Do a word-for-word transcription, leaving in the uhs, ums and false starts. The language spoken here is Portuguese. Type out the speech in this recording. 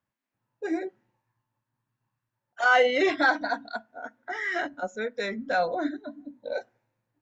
Aí, acertei então.